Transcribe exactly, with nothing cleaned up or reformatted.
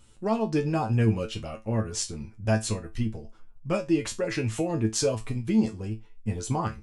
Ronald did not know much about artists and that sort of people, but the expression formed itself conveniently in his mind.